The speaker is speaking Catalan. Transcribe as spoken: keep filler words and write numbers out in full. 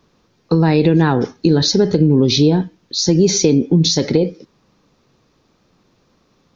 L'aeronau i la seva tecnologia seguí sent un secret